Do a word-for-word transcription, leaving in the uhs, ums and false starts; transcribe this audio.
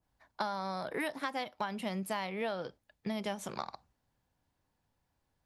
呃，热，他在完全在热，那个叫什么？